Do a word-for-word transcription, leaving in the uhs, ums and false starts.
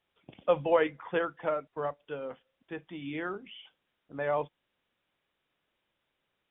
avoid clear cut for up to fifty years. And they also